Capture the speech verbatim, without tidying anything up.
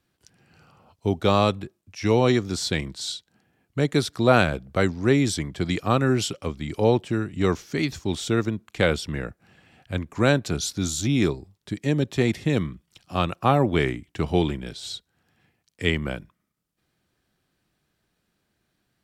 O God, joy of the saints, make us glad by raising to the honors of the altar your faithful servant Casimir, and grant us the zeal to imitate him on our way to holiness. Amen.